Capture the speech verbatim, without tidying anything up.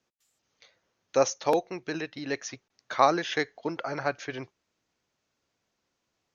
Das Token bildet die lexikalische Grundeinheit für den